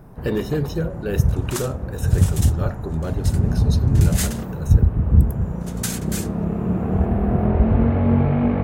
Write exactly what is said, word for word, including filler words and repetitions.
En esencia, la estructura es rectangular con varios anexos en la parte trasera.